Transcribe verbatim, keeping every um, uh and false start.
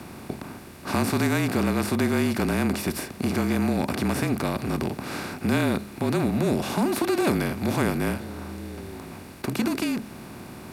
半袖がいいか長袖がいいか悩む季節、いい加減もう飽きませんかなどね。まあでももう半袖だよね、もはやね。時々